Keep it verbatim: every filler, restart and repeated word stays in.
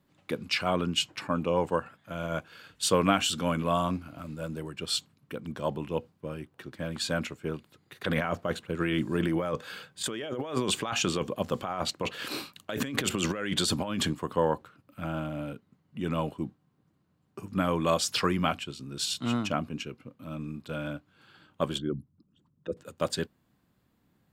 getting challenged, turned over. Uh, so Nash is going long, and then they were just getting gobbled up by Kilkenny centrefield. Kilkenny halfbacks played really, really well. So yeah, there was those flashes of of the past, but I think it was very disappointing for Cork. Uh, you know, who who've now lost three matches in this mm. championship, and uh, obviously that, that's it.